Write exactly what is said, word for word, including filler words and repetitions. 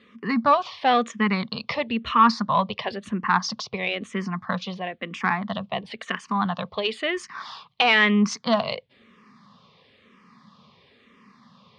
They both felt that it, it could be possible because of some past experiences and approaches that have been tried that have been successful in other places. And uh,